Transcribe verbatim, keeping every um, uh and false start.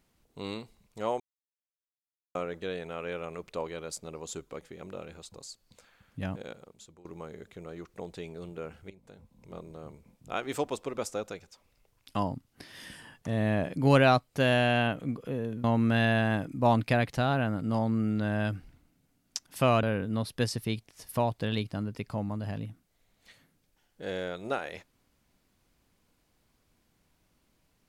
Mm. Ja, grejerna redan uppdagades när det var superkvem där i höstas. Ja. Så borde man ju kunna ha gjort någonting under vintern. Men nej, vi får hoppas på det bästa helt enkelt. Ja. Eh, går det att eh, om eh, bankaraktären någon eh, för något specifikt fat eller liknande till kommande helg? Eh, nej.